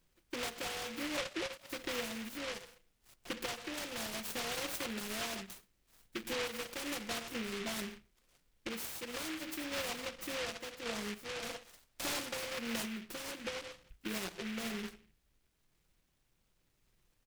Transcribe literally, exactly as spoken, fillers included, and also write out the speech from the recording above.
Inatarajiwa siku ya mvua kutakuwa na wasiwasi na maji, ikiwezekana baki nyumbani. Usisimame chini ya mti wakati wa mvua, kaa mbali na mitambo ya umeme.